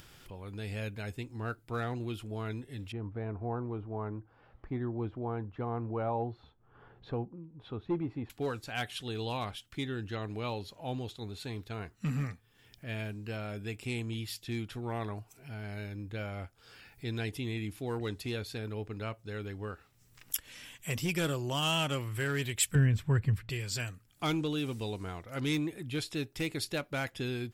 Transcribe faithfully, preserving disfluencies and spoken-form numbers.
And they had, I think Mark Brown was one, and Jim Van Horn was one, Peter was one, John Wells. So so C B C Sports actually lost Peter and John Wells almost on the same time. Mm-hmm. And uh, they came east to Toronto. And uh, in nineteen eighty-four, when T S N opened up, there they were. And he got a lot of varied experience working for T S N. Unbelievable amount. I mean, just to take a step back to